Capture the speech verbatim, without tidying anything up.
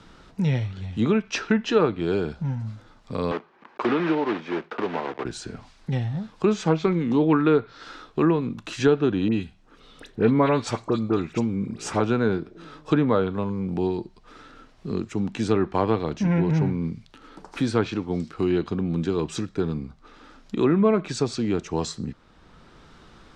예, 예. 이걸 철저하게 음. 어, 그런 쪽으로 이제 틀어막아 버렸어요. 예. 그래서 사실상 요 근래 언론 기자들이 웬만한 사건들 좀 사전에 허리마이는 뭐 좀 어, 기사를 받아가지고 음, 음. 좀 피사실 공표에 그런 문제가 없을 때는 얼마나 기사 쓰기가 좋았습니까?